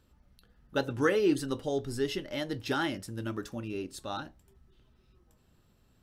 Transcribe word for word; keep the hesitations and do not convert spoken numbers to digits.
We've got the Braves in the pole position and the Giants in the number twenty-eight spot.